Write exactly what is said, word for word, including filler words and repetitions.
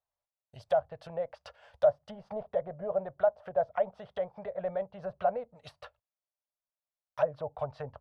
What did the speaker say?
Ich dachte zunächst, dass dies nicht der gebührende Platz für das einzig denkende Element dieses Planeten ist. Also konzentriere